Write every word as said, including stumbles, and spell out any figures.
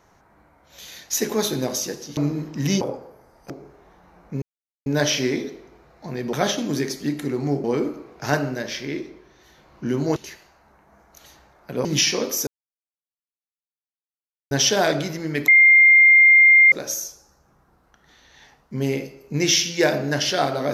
C'est quoi ce nerf sciatique? Libre. Naché, en hébreu. Rashi nous explique que le mot hébreu, han naché, le mot. Alors, nishot, c'est Nasha agid mi place. Mais Neshia, Nasha, la